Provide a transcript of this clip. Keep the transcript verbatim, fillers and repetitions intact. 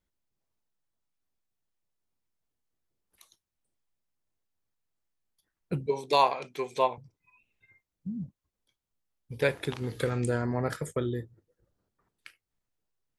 الضفدع الضفدع. متأكد من الكلام ده يا عم، وانا اخاف ولا ايه؟